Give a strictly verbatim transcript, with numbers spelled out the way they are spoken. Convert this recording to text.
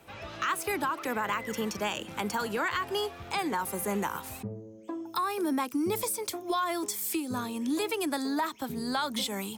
Ask your doctor about Accutane today and tell your acne enough is enough. I'm a magnificent wild feline living in the lap of luxury.